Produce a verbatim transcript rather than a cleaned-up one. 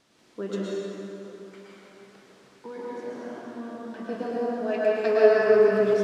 Which, or, I think I would like, I would